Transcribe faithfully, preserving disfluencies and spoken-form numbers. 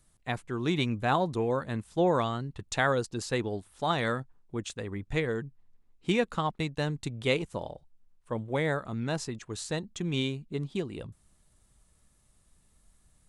After leading Valdor and Floron to Tara's disabled flyer, which they repaired, he accompanied them to Gaethal, from where a message was sent to me in Helium.